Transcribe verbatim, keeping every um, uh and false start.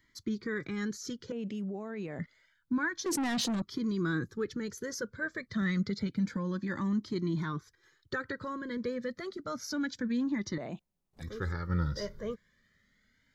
speaker and C K D warrior. March is National Kidney Month, which makes this a perfect time to take control of your own kidney health. Doctor Coleman and David, thank you both so much for being here today. Thanks for having us. Thank